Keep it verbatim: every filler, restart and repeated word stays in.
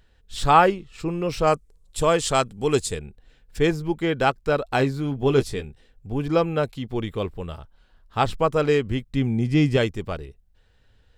সাই শূন্য সাত ছয় সাত বলেছেন, ফেসবুকে ডাক্তার আইজু বলেছেন, বুঝলাম না কি পরিকল্পনা, হাসপাতালে ভিকটিম নিজেই যাইতে পারে